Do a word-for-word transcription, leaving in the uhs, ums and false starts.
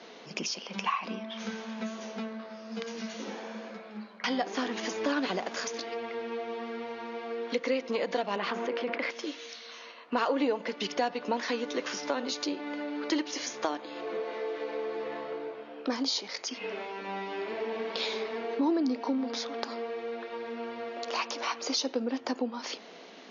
مثل شلة الحرير. هلأ صار الفستان على قد خصرك. لك ريتني اضرب على حظك لك اختي. معقول يوم كتبي كتابك ما نخيط لك فستان جديد وتلبسي فستاني؟ معلش يا اختي، المهم اني اكون مبسوطة. الحكي بحمزة شاب مرتب وما في